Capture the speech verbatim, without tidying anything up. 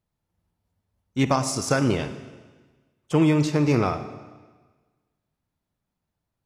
一八四三年，中英签订了